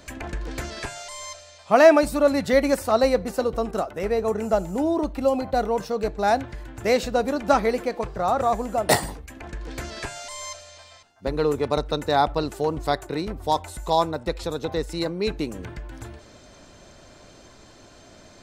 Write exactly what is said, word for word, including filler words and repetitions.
ಹಳೆ ಮೈಸೂರಲ್ಲಿ ಜೆಡಿಎಸ್ ಅಲೆ ಎಬ್ಬಿಸಲು ತಂತ್ರ. ದೇವೇಗೌಡರಿಂದ ನೂರು ಕಿಲೋಮೀಟರ್ ರೋಡ್ ಶೋಗೆ ಪ್ಲಾನ್. ದೇಶದ ವಿರುದ್ಧ ಹೇಳಿಕೆ ಕೊಟ್ರ ರಾಹುಲ್ ಗಾಂಧಿ. ಬೆಂಗಳೂರಿಗೆ ಬರುತ್ತಂತೆ ಆಪಲ್ ಫೋನ್ ಫ್ಯಾಕ್ಟರಿ. ಫಾಕ್ಸ್ಕಾನ್ ಅಧ್ಯಕ್ಷರ ಜೊತೆ ಸಿಎಂ ಮೀಟಿಂಗ್.